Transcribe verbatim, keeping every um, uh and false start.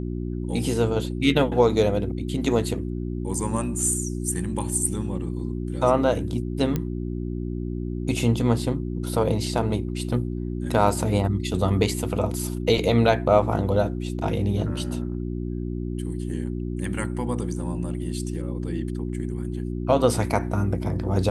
iki O, sıfır. Yine gol göremedim. İkinci maçım. o zaman s- senin bahtsızlığın var o- biraz Sonra orada. gittim. Üçüncü maçım. Bu sefer eniştemle gitmiştim. Evet. Galatasaray yenmiş o zaman beş sıfır altı sıfır. E, Emre Akbaba falan gol atmış. Daha yeni gelmişti. Ha, çok iyi. Emrak Baba da bir zamanlar geçti ya. O da iyi bir topçuydu bence. O da sakatlandı kanka.